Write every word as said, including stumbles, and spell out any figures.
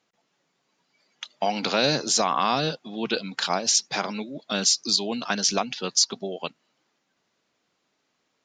André Saal wurde im Kreis Pernous als Sohn eines Landwirts geboren.